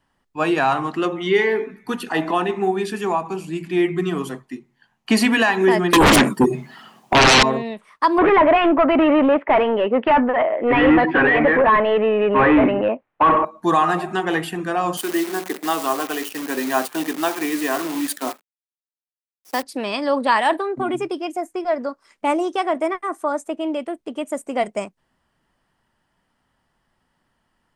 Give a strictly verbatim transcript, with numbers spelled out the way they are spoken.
वही यार, मतलब ये कुछ आइकॉनिक मूवीज है जो वापस रिक्रिएट भी नहीं हो सकती, किसी भी लैंग्वेज में नहीं सच। हो सकती। और हम्म अब मुझे लग रहा है इनको भी री रिलीज करेंगे, क्योंकि अब नई रिलीज बची नहीं है करेंगे, तो पुरानी री रिलीज वही। करेंगे। और पुराना जितना कलेक्शन करा उससे देखना कितना ज्यादा कलेक्शन करेंगे, आजकल कितना क्रेज है यार मूवीज का। सच में लोग जा रहे हैं, और तुम थोड़ी सी टिकट सस्ती कर दो। पहले ही क्या करते हैं ना, फर्स्ट सेकंड डे तो टिकट सस्ती करते हैं।